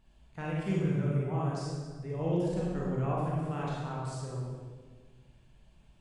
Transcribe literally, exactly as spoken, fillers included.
Catechumen though he was, the old temper would often flash out still.